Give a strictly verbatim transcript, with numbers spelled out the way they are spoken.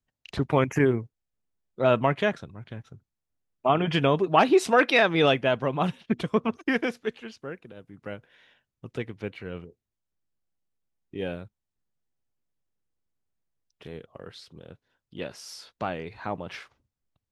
two point two. Uh, Mark Jackson. Mark Jackson. Manu Ginobili. Why he smirking at me like that, bro? Manu Ginobili. This picture smirking at me, bro. I'll take a picture of it. Yeah. J R. Smith. Yes. By how much?